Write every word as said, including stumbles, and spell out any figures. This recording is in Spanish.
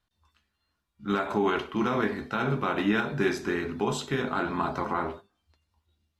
La cobertura vegetal varía desde el bosque al matorral.